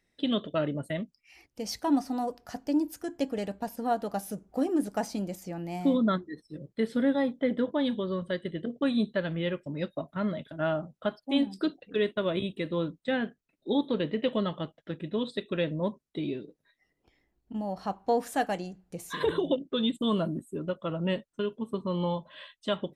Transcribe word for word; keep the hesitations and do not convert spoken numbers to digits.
機能とかありません？で、しかもその勝手に作ってくれるパスワードがすっごい難しいんですよね。そうなんですよ。で、それが一体どこに保存されてて、どこに行ったら見れるかもよくわかんないから、勝手にそうなんです。作ってくれたはいいけど、じゃあ、オートで出てこなかった時どうしてくれんのっていう。もう八方塞がりですよね。本当にそうなんですよ。だからね、それこそその、じゃあ